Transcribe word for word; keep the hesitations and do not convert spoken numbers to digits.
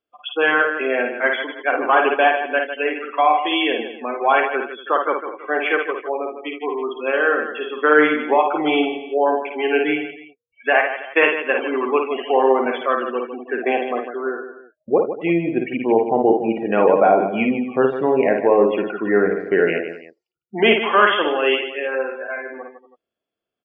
there, and actually got invited back the next day for coffee, and my wife had struck up a friendship with one of the people who was there, and just a very welcoming, warm community. Exact fit that we were looking for when I started looking to advance my career. What do the people of Humboldt need to know about you personally as well as your career and experience? Me personally, is I'm